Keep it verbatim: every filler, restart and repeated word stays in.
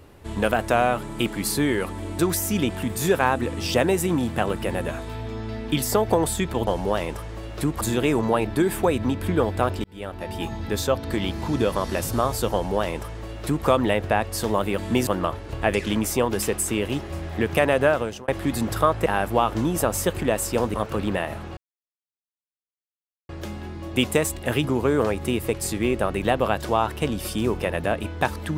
Novateurs et plus sûrs, mais aussi les plus durables jamais émis par le Canada. Ils sont conçus pour en moindre, tout durer au moins deux fois et demi plus longtemps que les billets en papier, de sorte que les coûts de remplacement seront moindres, tout comme l'impact sur l'environnement. Avec l'émission de cette série, le Canada rejoint plus d'une trentaine à avoir mis en circulation des en polymères. Des tests rigoureux ont été effectués dans des laboratoires qualifiés au Canada et partout